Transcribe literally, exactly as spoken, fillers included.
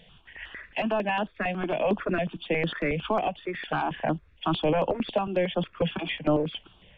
En daarnaast zijn we er ook vanuit het C S G voor adviesvragen van zowel omstanders als professionals